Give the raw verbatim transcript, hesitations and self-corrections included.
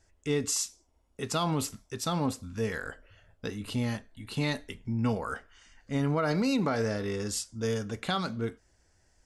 it's it's almost it's almost there that you can't you can't ignore. And what I mean by that is the the comic book